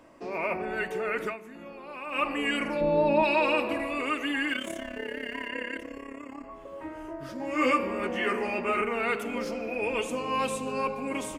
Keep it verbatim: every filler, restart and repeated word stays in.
Je me dis Robert est toujours à sa poursuite.